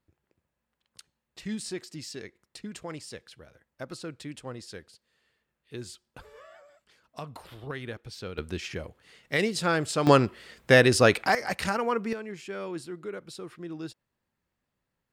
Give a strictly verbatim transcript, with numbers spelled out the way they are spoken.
two sixty-six, two twenty-six rather. Episode two twenty-six is a great episode of this show. Anytime someone that is like, I, I kind of want to be on your show. Is there a good episode for me to listen